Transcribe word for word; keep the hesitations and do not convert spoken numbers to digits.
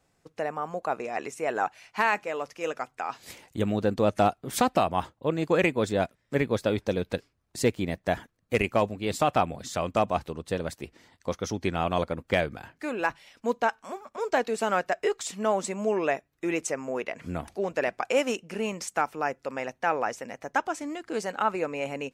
juttelemaan mukavia, eli siellä hääkellot kilkattaa. Ja muuten tuota, satama on niinku erikoisia, erikoista yhtälöitä sekin, että eri kaupunkien satamoissa on tapahtunut selvästi, koska sutina on alkanut käymään. Kyllä, mutta mun, mun täytyy sanoa, että yksi nousi mulle ylitse muiden. No. Kuuntelepa, Evi Green Stuff laittoi meille tällaisen, että tapasin nykyisen aviomieheni